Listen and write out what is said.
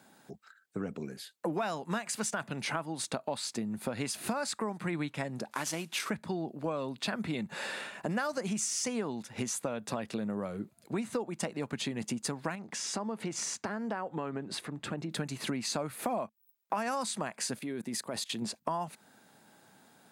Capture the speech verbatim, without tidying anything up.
the rebel is. Well, Max Verstappen travels to Austin for his first Grand Prix weekend as a triple world champion. And now that he's sealed his third title in a row, we thought we'd take the opportunity to rank some of his standout moments from twenty twenty-three so far. I asked Max a few of these questions after